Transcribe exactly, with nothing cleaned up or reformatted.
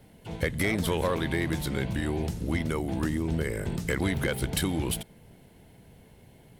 At Gainesville Harley-Davidson and Buell, we know real men, and we've got the tools to